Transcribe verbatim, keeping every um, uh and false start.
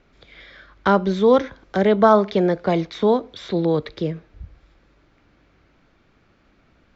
обзор рыбалки на кольцо с лодки